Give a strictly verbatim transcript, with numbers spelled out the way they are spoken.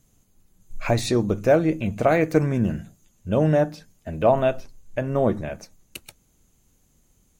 Hy sil betelje yn trije terminen: no net en dan net en noait net.